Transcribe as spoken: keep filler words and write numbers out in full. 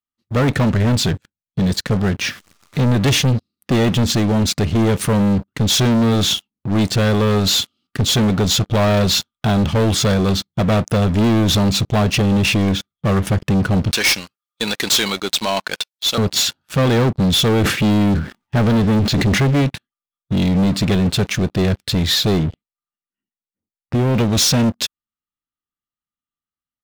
very comprehensive in its coverage. In addition, the agency wants to hear from consumers, retailers, consumer goods suppliers, and wholesalers about their views on supply chain issues that are affecting competition in the consumer goods market. So it's fairly open. So if you have anything to contribute, you need to get in touch with the F T C. The order was sent